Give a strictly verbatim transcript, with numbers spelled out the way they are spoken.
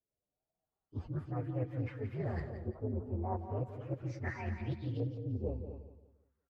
Ich muss mal wieder zum Friseur und bekomme genau vierzig Runden nach einem dreckigen Spiegel.